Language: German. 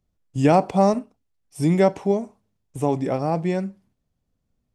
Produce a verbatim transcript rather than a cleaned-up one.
Japan, Singapur, Saudi-Arabien,